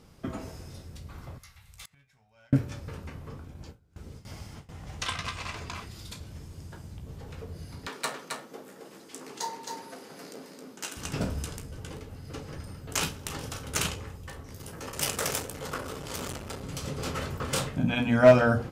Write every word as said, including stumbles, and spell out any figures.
And then your other